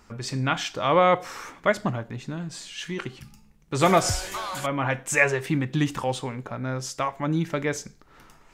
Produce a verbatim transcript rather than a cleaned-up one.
ein bisschen nascht, aber pff, weiß man halt nicht, ne? Ist schwierig. Besonders, weil man halt sehr, sehr viel mit Licht rausholen kann, ne? Das darf man nie vergessen.